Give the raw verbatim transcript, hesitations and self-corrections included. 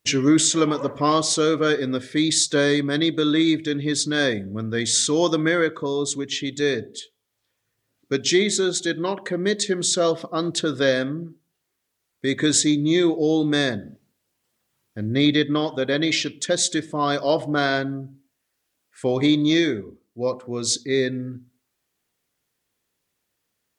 Jerusalem at the Passover in the feast day, many believed in his name when they saw the miracles which he did. But Jesus did not commit himself unto them, because he knew all men, and needed not that any should testify of man, for he knew what was in